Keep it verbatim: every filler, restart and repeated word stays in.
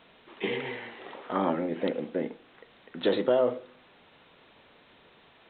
Oh, let me think, let me think. Jesse Powell?